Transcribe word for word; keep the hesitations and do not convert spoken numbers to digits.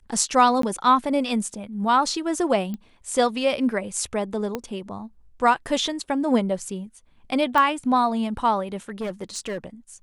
Estrella was off in an instant, and while she was away, Sylvia and Grace spread the little table, brought cushions from the window seats, and advised Molly and Polly to forgive the disturbance.